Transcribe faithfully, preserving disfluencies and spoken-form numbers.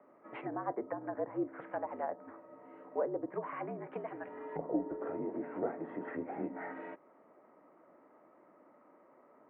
نحن ما عاد قدامنا غير هي الفرصة لعلاقتنا، وإلا بتروح علينا كل عمرنا. بقول تتخيلي شو رح يصير فيكي